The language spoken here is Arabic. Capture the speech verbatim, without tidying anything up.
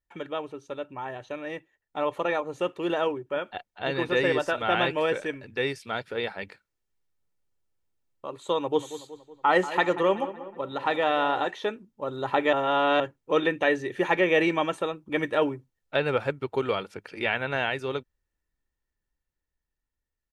استحمل بقى مسلسلات معايا، عشان ايه؟ انا بتفرج على مسلسلات طويله قوي، فاهم؟ ممكن انا مسلسل يبقى دايس ثمان معاك في مواسم دايس معاك في اي حاجه. خلصانه. بص، عايز حاجه دراما ولا حاجه اكشن ولا حاجه؟ قول لي انت عايز ايه. في حاجه جريمه مثلا جامد قوي. انا بحب كله على فكره، يعني انا عايز اقول